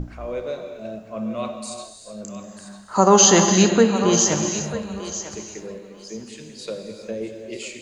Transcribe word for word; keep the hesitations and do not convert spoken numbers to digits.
Хорошие клипы песен.